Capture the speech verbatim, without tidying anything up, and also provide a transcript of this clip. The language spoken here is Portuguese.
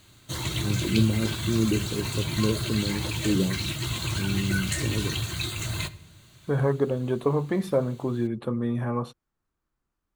No máximo deixar o saco mais tomando cuidado. Serra Grande. Eu tava pensando, inclusive, também em relação